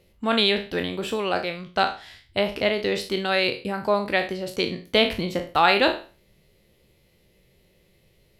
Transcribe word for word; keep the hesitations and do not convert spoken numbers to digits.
moni juttu niin kuin sullakin, mutta ehkä erityisesti noi ihan konkreettisesti tekniset taidot.